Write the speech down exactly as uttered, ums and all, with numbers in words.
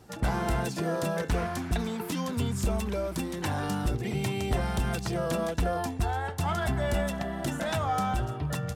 at your door. And if you need some loving, I'll be at your door.